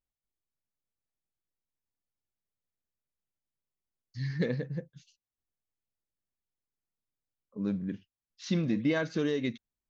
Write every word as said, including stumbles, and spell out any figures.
Olabilir. Şimdi diğer soruya geç.